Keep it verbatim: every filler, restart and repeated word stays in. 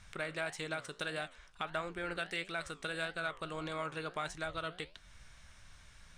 Price लगा छः लाख सत्तर हज़ार। आप डाउन पेमेंट करते हैं एक लाख सत्तर हज़ार का, आपका लोन अमाउंट रहेगा पाँच लाख और आप टेक